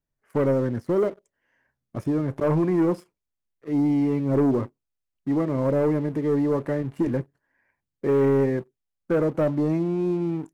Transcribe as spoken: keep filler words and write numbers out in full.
fuera de Venezuela, ha sido en Estados Unidos y en Aruba. Y bueno, ahora obviamente que vivo acá en Chile, eh, pero también